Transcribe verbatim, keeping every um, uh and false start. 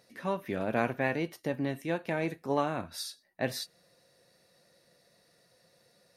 Cofio yr arferid defnyddio gair glas ers